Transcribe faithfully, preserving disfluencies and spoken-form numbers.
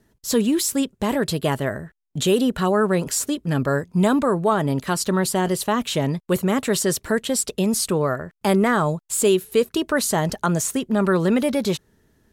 so you sleep better together. J D Power ranks Sleep Number number one in customer satisfaction with mattresses purchased in-store. And now, save fifty percent on the Sleep Number limited edition.